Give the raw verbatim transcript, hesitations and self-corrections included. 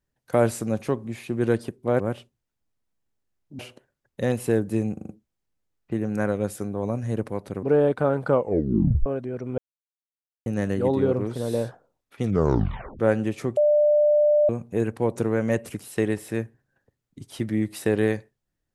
Karşısında çok güçlü bir rakip var. var. En sevdiğin filmler arasında olan Harry Potter. Buraya kanka o diyorum ve Finale yolluyorum gidiyoruz. finale. Final. Bence çok Harry Potter ve Matrix serisi. İki büyük seri.